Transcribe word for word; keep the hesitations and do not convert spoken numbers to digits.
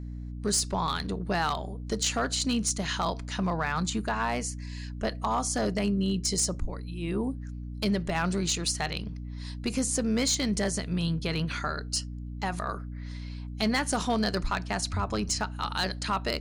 respond, well, the church needs to help come around you guys, but also they need to support you in the boundaries you're setting, because submission doesn't mean getting hurt ever. And that's a whole nother podcast, probably to- uh, topic.